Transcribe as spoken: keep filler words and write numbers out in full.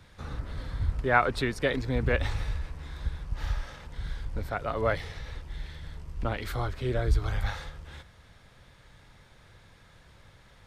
the altitude's getting to me a bit. The fact that I weigh ninety-five kilos or whatever.